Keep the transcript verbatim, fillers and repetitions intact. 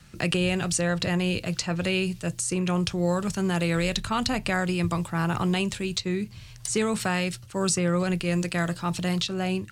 again observed any activity that seemed untoward within that area, to contact Gardaí in Buncrana on nine three two, zero five four zero, and again the Garda Confidential line